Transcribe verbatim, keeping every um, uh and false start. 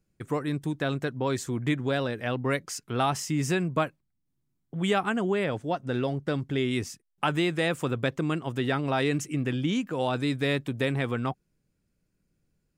They brought in two talented boys who did well at Albrechts last season, but we are unaware of what the long-term play is. Are they there for the betterment of the young Lions in the league, or are they there to then have a knock?